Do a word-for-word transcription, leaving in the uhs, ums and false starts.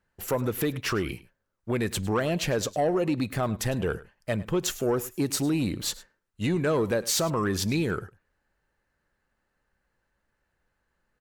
from the fig tree, when its branch has already become tender and puts forth its leaves, you know that summer is near.